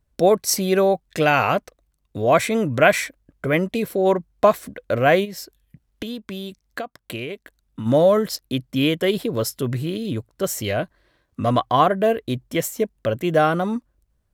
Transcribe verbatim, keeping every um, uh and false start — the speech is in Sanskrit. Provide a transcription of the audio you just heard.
पोट्सीरो cloth washing brush twenty-four puffed rice T P cupcake moulds इत्येतैः वस्तुभिः युक्तस्य मम आर्डर् इत्यस्य प्रतिदानं